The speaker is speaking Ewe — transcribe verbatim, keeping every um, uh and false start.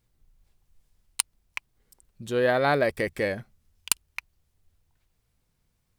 Dzoya la le keke.